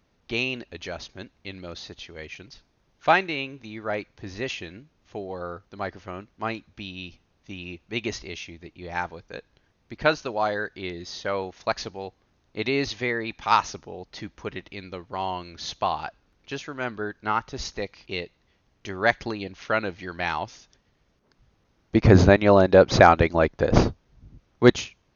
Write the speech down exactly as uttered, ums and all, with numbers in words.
gain adjustment in most situations. Finding the right position for the microphone might be the biggest issue that you have with it. Because the wire is so flexible, it is very possible to put it in the wrong spot. Just remember not to stick it directly in front of your mouth, because then you'll end up sounding like this, which